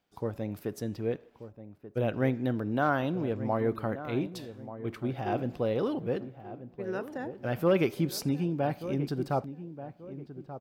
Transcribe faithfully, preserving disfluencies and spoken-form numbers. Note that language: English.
core thing fits into it. Core thing fits but at rank number nine, we have Mario Kart eight, which we have and play a little bit. We love that. And I feel like it keeps sneaking back into the top.